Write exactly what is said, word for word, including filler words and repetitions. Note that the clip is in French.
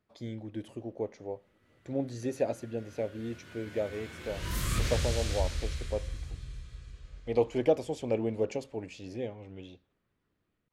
parking ou de trucs ou quoi, tu vois. Tout le monde disait c'est assez bien desservi, tu peux te garer, et cetera. Sur certains endroits, après je sais pas tout, tout. Mais dans tous les cas, de toute façon, si on a loué une voiture, c'est pour l'utiliser, hein, je me dis.